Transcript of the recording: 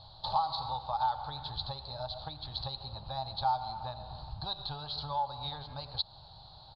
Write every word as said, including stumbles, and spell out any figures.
responsible for our preachers taking us preachers taking advantage of you. You've been good to us through all the years. Make us